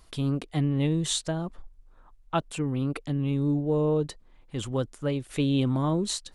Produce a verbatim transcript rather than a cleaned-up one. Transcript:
Making a new step, uttering a new word is what they fear most.